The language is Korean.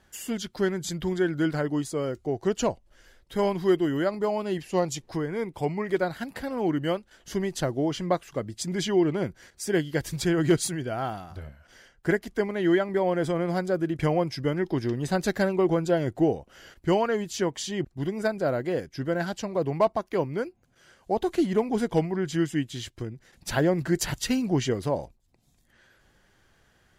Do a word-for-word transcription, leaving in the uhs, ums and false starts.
수술 직후에는 진통제를 늘 달고 있어야 했고 그렇죠. 퇴원 후에도 요양병원에 입소한 직후에는 건물 계단 한 칸을 오르면 숨이 차고 심박수가 미친 듯이 오르는 쓰레기 같은 체력이었습니다. 네. 그랬기 때문에 요양병원에서는 환자들이 병원 주변을 꾸준히 산책하는 걸 권장했고 병원의 위치 역시 무등산 자락에 주변에 하천과 논밭밖에 없는 어떻게 이런 곳에 건물을 지을 수 있지 싶은 자연 그 자체인 곳이어서